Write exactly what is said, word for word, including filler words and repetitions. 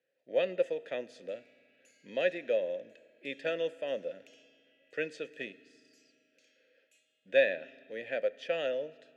Wonderful Counselor, Mighty God, Eternal Father, Prince of Peace. There we have a child